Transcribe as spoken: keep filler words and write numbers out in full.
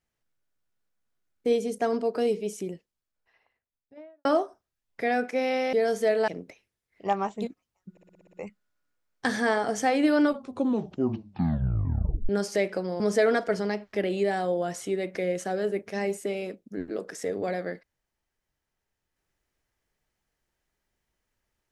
Sí, sí está un poco difícil. Pero creo que quiero ser la gente. La más Y- inteligente. Ajá, o sea, ahí digo, no como, no sé, como, como ser una persona creída o así de que sabes de que ay, sé lo que sé, whatever.